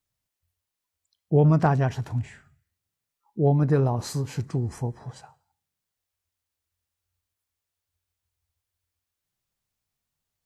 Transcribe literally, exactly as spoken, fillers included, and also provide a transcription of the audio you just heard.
我们大家是同学，我们的老师是诸佛菩萨。